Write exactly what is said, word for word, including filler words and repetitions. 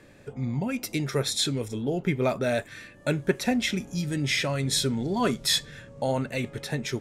that might interest some of the lore people out there and potentially even shine some light on a potential